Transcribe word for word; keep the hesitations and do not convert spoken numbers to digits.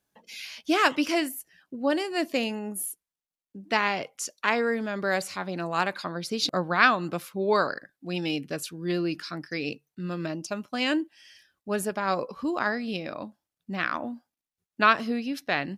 Yeah, because one of the things that I remember us having a lot of conversation around before we made this really concrete momentum plan was about who are you now, not who you've been,